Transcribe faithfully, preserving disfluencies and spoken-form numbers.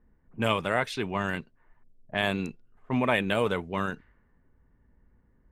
No, there actually weren't. And from what I know, there weren't